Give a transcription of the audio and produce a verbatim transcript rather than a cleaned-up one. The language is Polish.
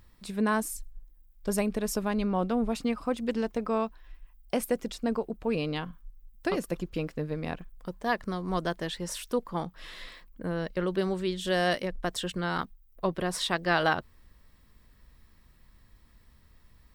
w nas to zainteresowanie modą właśnie choćby dla tego estetycznego upojenia. To o, jest taki piękny wymiar. O tak, no moda też jest sztuką. Ja lubię mówić, że jak patrzysz na obraz Chagalla,